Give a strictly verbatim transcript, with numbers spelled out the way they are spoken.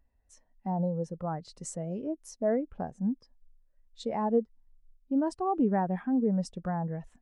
Annie was obliged to say. "It's very pleasant." She added, "You must all be rather hungry, Mister Brandreth.